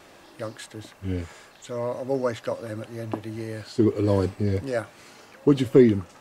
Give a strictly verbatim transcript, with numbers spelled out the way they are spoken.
youngsters. Yeah. So I've always got them at the end of the year. Still got the line, yeah. Yeah. What do you feed them?